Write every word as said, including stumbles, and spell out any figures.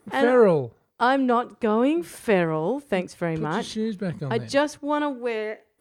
Feral. I'm not going feral. Thanks very Put much. Put your shoes back on I then. just want to wear